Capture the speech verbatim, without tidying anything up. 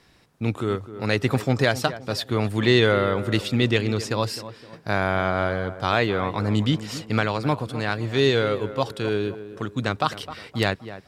Donc euh, on a été confronté à ça parce qu'on voulait, euh, on voulait filmer des rhinocéros, euh, pareil euh, en Namibie. Et malheureusement, quand on est arrivé euh, aux portes euh, pour le coup d'un parc, il y a